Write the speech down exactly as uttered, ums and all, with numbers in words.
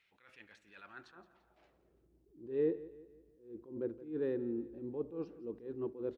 democracia en Castilla-La Mancha, de eh, convertir en, en votos lo que es no poder